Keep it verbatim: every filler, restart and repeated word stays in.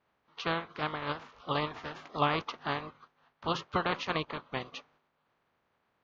Picture cameras, lenses, light and post-production equipment.